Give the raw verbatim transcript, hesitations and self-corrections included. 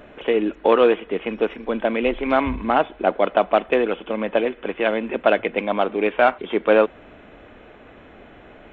el oro de setecientos cincuenta milésimas más la cuarta parte de los otros metales, precisamente para que tenga más dureza y se pueda